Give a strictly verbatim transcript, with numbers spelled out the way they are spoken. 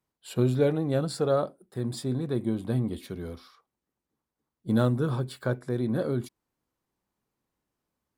Sözlerinin yanı sıra temsilini de gözden geçiriyor. İnandığı hakikatleri ne ölçü